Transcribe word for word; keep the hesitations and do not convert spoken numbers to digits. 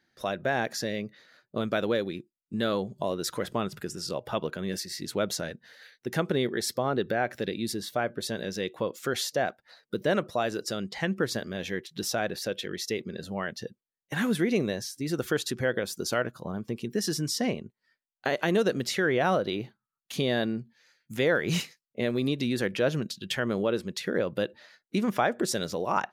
replied back saying, oh, and by the way, we know all of this correspondence because this is all public on the S E C's website. The company responded back that it uses five percent as a, quote, first step, but then applies its own ten percent measure to decide if such a restatement is warranted. And I was reading this. These are the first two paragraphs of this article, and I'm thinking, this is insane. I, I know that materiality can vary, and we need to use our judgment to determine what is material, but even five percent is a lot.